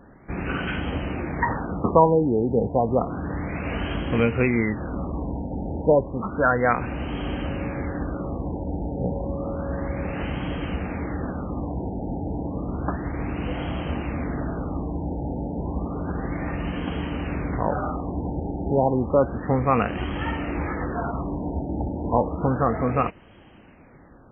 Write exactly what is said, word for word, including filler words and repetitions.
稍微有一点下降，我们可以再次加压，好，压力再次冲上来，好，冲上冲上。